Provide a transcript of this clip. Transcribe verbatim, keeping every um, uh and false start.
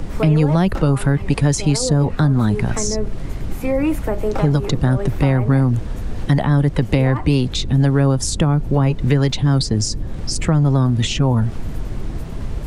And you like Beaufort because he's so unlike us. He looked about the bare room, and out at the bare beach and the row of stark white village houses strung along the shore.